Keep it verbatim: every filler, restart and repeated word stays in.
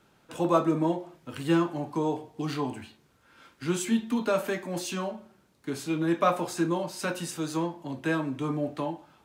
Probablement rien encore aujourd'hui. Je suis tout à fait conscient que ce n'est pas forcément satisfaisant en termes de montant,